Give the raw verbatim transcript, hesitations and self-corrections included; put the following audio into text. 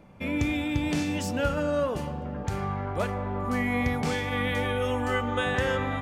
Please no, but we will remember.